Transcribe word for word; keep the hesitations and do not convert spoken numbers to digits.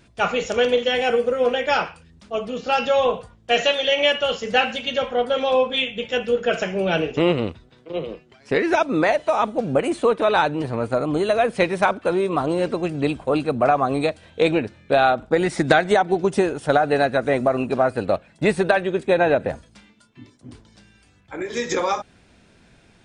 काफी समय मिल जाएगा रूबरू होने का, और दूसरा जो पैसे मिलेंगे तो सिद्धार्थ जी की जो प्रॉब्लम है वो भी दिक्कत दूर कर सकूंगा। सेठी साहब, मैं तो आपको बड़ी सोच वाला आदमी समझता था, मुझे लगा सेठी साहब कभी मांगेंगे तो कुछ दिल खोल के बड़ा मांगेंगे। एक मिनट, पहले सिद्धार्थ जी आपको कुछ सलाह देना चाहते हैं, एक बार उनके पास चलता हूँ। जी सिद्धार्थ जी, कुछ कहना चाहते हैं? अनिल जी, जवाब